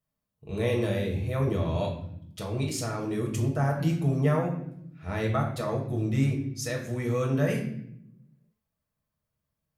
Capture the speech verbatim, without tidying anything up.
Nghe này, heo nhỏ, cháu nghĩ sao nếu chúng ta đi cùng nhau? Hai bác cháu cùng đi sẽ vui hơn đấy.